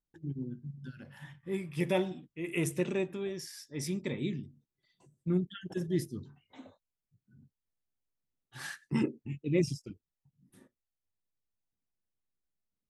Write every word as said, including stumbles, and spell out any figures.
Doctora, eh, ¿qué tal? Eh, Este reto es, es increíble. Nunca antes visto. En eso estoy.